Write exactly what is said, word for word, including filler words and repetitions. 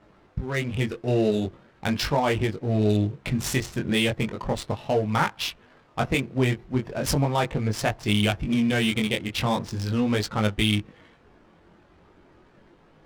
bring his all and try his all consistently, I think, across the whole match. I think with, with uh, someone like a Musetti, I think you know you're going to get your chances and almost kind of be